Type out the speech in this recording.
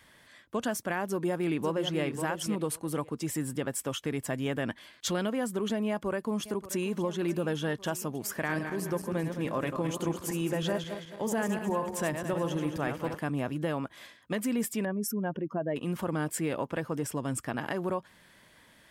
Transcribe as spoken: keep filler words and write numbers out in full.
Počas prác objavili vo veži aj vzácnu dosku z roku devätnásťstoštyridsaťjeden. Členovia združenia po rekonštrukcii vložili do veže časovú schránku s dokumentmi o rekonštrukcii veže, o zániku obce, doložili to aj fotkami a videom. Medzi listinami sú napríklad aj informácie o prechode Slovenska na euro,